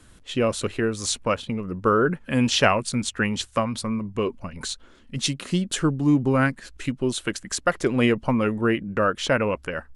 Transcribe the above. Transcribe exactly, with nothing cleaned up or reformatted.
She also hears the splashing of the bird and shouts and strange thumps on the boat planks, and she keeps her blue-black pupils fixed expectantly upon the great dark shadow up there.